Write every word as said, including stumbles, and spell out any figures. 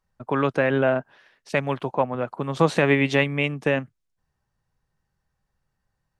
con l'hotel sei molto comodo. Ecco, non so se avevi già in mente